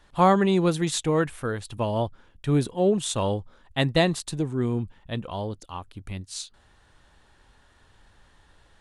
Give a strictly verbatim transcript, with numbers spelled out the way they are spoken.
Harmony was restored first of all to his own soul, and thence to the room and all its occupants.